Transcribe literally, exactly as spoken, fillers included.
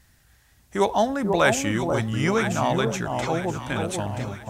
He will only bless you when you acknowledge your total dependence on Him.